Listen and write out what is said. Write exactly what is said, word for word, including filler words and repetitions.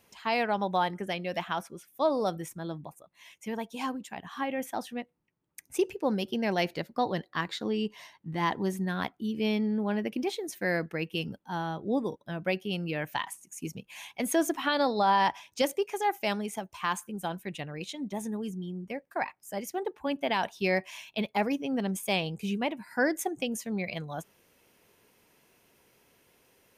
entire Ramadan because I know the house was full of the smell of basal. So you're like, yeah, we try to hide ourselves from it. See people making their life difficult when actually that was not even one of the conditions for breaking uh, wudu, uh, breaking your fast, excuse me. And so subhanAllah, just because our families have passed things on for generations doesn't always mean they're correct. So I just wanted to point that out here in everything that I'm saying, because you might have heard some things from your in-laws